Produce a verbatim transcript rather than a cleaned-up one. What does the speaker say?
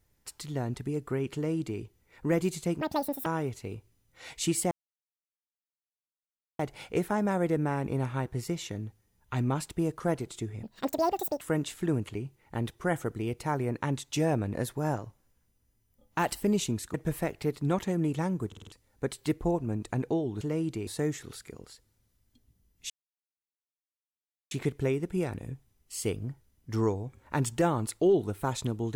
to learn to be a great lady, ready to take my place in society. She said, if I married a man in a high position, I must be a credit to him, and to be able to speak French fluently, and preferably Italian and German as well. At finishing school, I perfected not only languages, but deportment and all the lady social skills. She could play the piano, sing, draw, and dance all the fashionable